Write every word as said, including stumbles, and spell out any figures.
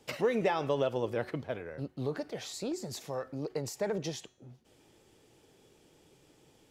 bring down the level of their competitor. Look at their seasons for, instead of just